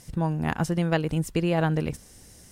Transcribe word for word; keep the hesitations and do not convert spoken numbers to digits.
många, alltså det är en väldigt inspirerande liksom,